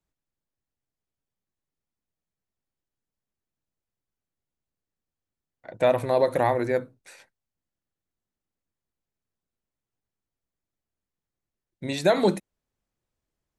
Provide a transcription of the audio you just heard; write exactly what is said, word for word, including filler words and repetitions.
تعرف ان انا بكره عمرو دياب؟ مش دمه